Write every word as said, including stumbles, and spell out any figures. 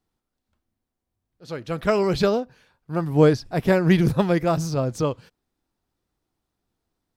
Sorry, Giancarlo Rochella. Remember, boys, I can't read without my glasses on, so